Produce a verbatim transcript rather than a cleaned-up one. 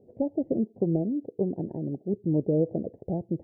Das klassische Instrument, um an einem guten Modell von Experten